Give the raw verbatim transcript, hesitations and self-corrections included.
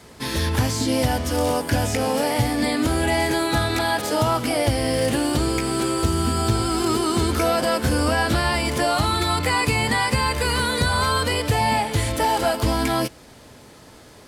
足跡を数え眠れぬまま溶ける孤独は毎度の影長く伸びてタバコの